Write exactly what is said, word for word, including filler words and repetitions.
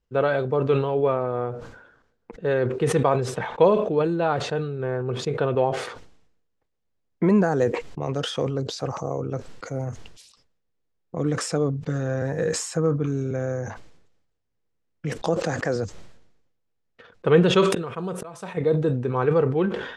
ده رأيك برضو ان هو آه، كسب عن استحقاق ولا عشان المنافسين كانوا ضعاف؟ من ده على ده ما اقدرش اقول لك بصراحة، اقول لك اقول لك سبب السبب ال- القاطع كذا. طب انت شفت ان محمد صلاح صح يجدد مع ليفربول؟